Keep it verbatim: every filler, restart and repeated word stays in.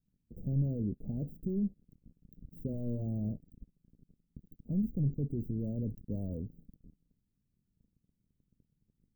primarily attached to. So uh, I'm just going to put this right above